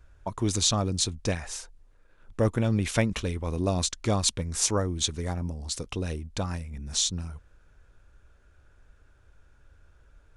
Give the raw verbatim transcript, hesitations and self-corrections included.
Dark was the silence of death, broken only faintly by the last gasping throes of the animals that lay dying in the snow.